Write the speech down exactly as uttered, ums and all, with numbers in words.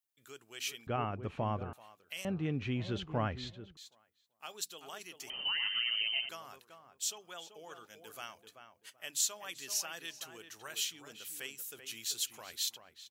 good wish in God the Father and in Jesus Christ. I was delighted to hear God, so well ordered and devout, and so I decided to address you in the faith of Jesus Christ.